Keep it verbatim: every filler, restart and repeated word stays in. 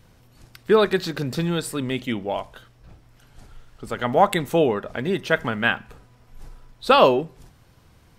I feel like it should continuously make you walk. Because, like, I'm walking forward. I need to check my map. So,